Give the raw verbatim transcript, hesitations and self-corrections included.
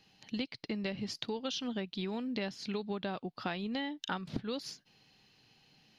liegt in der historischen Region der Sloboda Ukraine am Fluss